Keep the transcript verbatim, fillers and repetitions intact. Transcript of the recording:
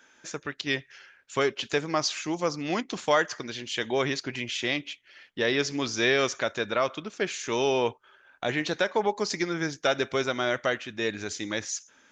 porque foi, teve umas chuvas muito fortes quando a gente chegou, risco de enchente, e aí os museus, catedral, tudo fechou. A gente até acabou conseguindo visitar depois a maior parte deles, assim, mas